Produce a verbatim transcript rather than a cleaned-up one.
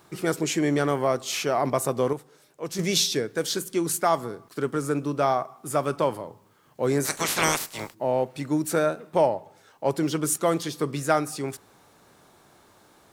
Natychmiast musimy mianować ambasadorów. Oczywiście te wszystkie ustawy, które prezydent Duda zawetował, o języku śląskim, o pigułce po, o tym, żeby skończyć to Bizancjum.